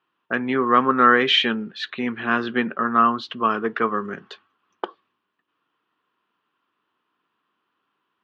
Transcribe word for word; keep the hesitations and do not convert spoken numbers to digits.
A new remuneration scheme has been announced by the government.